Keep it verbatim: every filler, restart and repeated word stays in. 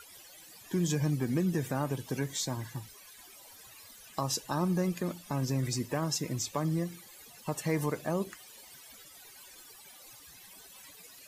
toen ze hun beminde vader terugzagen. Als aandenken aan zijn visitatie in Spanje had hij voor elk